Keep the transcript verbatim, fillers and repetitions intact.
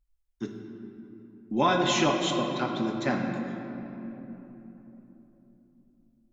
The, why the shot stopped after the tenth?